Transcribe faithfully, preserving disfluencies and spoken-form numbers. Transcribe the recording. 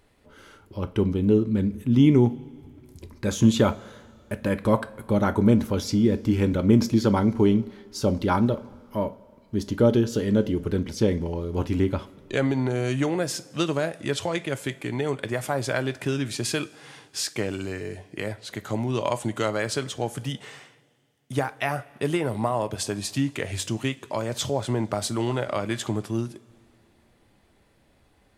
og dumpe ned. Men lige nu, der synes jeg, at der er et godt, godt argument for at sige, at de henter mindst lige så mange point som de andre, og hvis de gør det, så ender de jo på den placering, hvor, hvor de ligger. Jamen Jonas, ved du hvad? Jeg tror ikke, jeg fik nævnt, at jeg faktisk er lidt kedelig, hvis jeg selv skal, ja, skal komme ud og offentliggøre, hvad jeg selv tror, fordi jeg er, jeg læner meget op af statistik, af historik, og jeg tror simpelthen Barcelona og Atletico Madrid